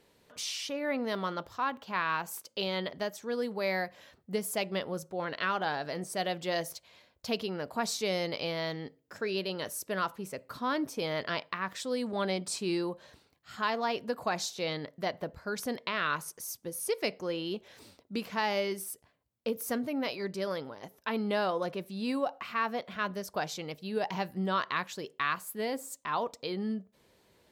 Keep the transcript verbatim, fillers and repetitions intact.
sharing them on the podcast. And that's really where this segment was born out of. Instead of just taking the question and creating a spin-off piece of content, I actually wanted to highlight the question that the person asked specifically because it's something that you're dealing with. I know, like if you haven't had this question, if you have not actually asked this out in